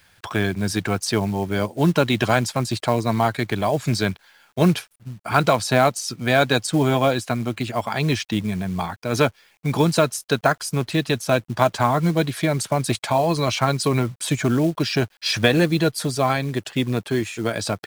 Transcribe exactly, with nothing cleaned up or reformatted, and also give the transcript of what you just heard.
eine Situation, wo wir unter die dreiundzwanzigtausender Marke gelaufen sind. Und Hand aufs Herz, wer der Zuhörer ist dann wirklich auch eingestiegen in den Markt. Also im Grundsatz, der DAX notiert jetzt seit ein paar Tagen über die vierundzwanzigtausend. Da scheint so eine psychologische Schwelle wieder zu sein, getrieben natürlich über S und